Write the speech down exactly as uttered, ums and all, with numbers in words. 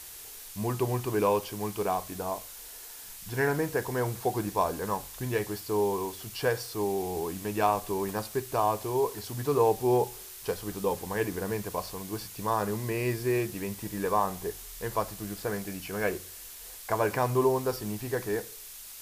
molto molto veloce, molto rapida, generalmente è come un fuoco di paglia, no? Quindi hai questo successo immediato, inaspettato, e subito dopo, cioè subito dopo, magari veramente passano due settimane, un mese, diventi rilevante. E infatti tu giustamente dici, magari cavalcando l'onda significa che